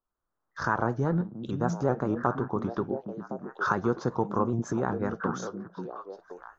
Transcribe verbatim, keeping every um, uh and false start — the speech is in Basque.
Jarraian, idazleak aipatuko ditugu, jaiotzeko probintzia agertuz.